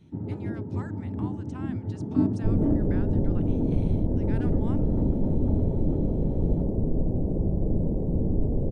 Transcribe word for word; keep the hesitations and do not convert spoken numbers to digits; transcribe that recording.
in your apartment all the time. It just pops out from your bathroom door like, like I don't want